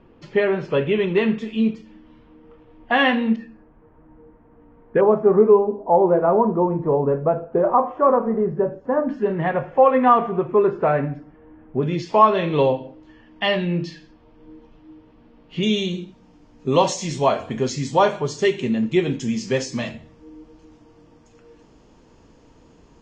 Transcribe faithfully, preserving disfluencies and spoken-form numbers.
parents by giving them to eat. And there was a riddle, all that. I won't go into all that, but the upshot of it is that Samson had a falling out with the Philistines, with his father-in-law, and he lost his wife because his wife was taken and given to his best man.